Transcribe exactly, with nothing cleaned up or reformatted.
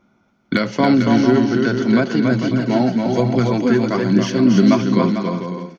La forme du jeu peut être mathématiquement représentée par une chaîne de Markov.